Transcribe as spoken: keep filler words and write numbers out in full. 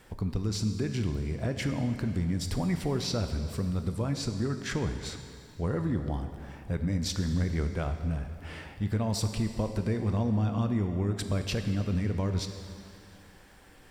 Welcome to listen digitally at your own convenience twenty-four seven from the device of your choice, wherever you want, at mainstream radio dot net. You can also keep up to date with all of my audio works by checking out the Native Artist